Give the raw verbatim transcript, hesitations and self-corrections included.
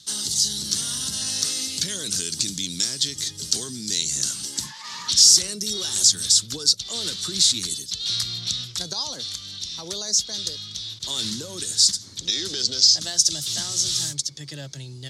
Parenthood can be magic or mayhem. Sandy Lazarus was unappreciated. A dollar. How will I spend it? Unnoticed. Do your business. I've asked him a thousand times to pick it up and he never